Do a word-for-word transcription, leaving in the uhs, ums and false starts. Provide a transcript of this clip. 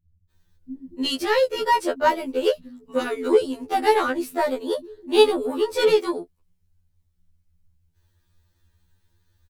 నిజాయితీగా చెప్పాలంటే వాళ్ళు ఇంతగా రాణిస్తారని నేను ఊహించలేదు.